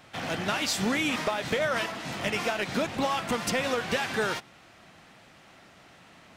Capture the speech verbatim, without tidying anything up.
A nice read by Barrett, and he got a good block from Taylor Decker.